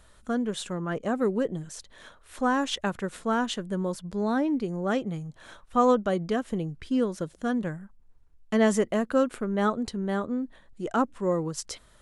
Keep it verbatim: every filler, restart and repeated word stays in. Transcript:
thunderstorm I ever witnessed, flash after flash of the most blinding lightning, followed by deafening peals of thunder. And as it echoed from mountain to mountain, the uproar was